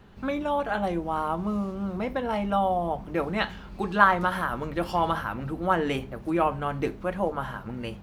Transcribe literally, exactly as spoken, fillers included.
ไม่รอดอะไรวะมึงไม่เป็นไรหรอกเดี๋ยวเนี่ยกูไลน์มาหามึงจะคอมาหามึงทุกวันเลยเดี๋ยวกูยอมนอนดึกเพื่อโทรมาหามึงเลย